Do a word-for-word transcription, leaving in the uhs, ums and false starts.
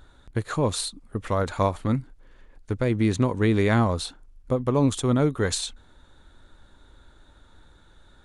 "Because," replied Halfman, "the baby is not really ours, but belongs to an ogress."